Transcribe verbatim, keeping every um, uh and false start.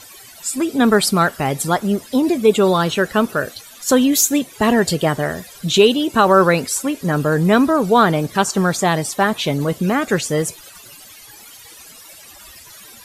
Sleep Number smart beds let you individualize your comfort, so you sleep better together. J D Power ranks Sleep Number number one in customer satisfaction with mattresses